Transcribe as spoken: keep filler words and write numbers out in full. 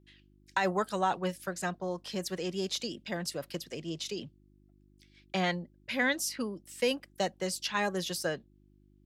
I work a lot with, for example, kids with A D H D, parents who have kids with A D H D. And parents who think that this child is just a